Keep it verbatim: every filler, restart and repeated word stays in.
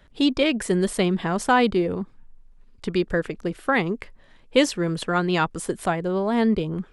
He digs in the same house I do. To be perfectly frank, his rooms are on the opposite side of the landing.